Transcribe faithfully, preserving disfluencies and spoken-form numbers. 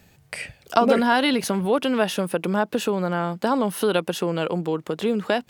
Ja, den här är liksom vårt universum för att de här personerna, det handlar om fyra personer ombord på ett rymdskepp